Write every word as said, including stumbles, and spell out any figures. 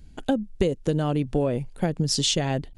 "A bit, the naughty boy!" cried Missus Shadd.